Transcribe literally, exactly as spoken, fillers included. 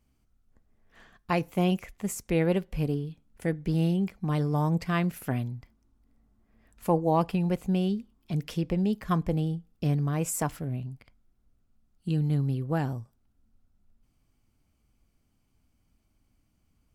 I thank the Spirit of Pity for being my longtime friend, for walking with me and keeping me company in my suffering. You knew me well.